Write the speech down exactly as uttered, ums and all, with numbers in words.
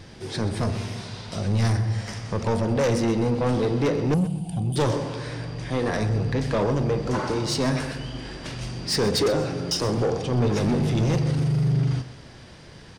sản phẩm ở nhà, và có vấn đề gì liên quan đến điện nước thấm dột hay là ảnh hưởng kết cấu là bên công ty sẽ sửa chữa toàn bộ cho mình là miễn phí hết.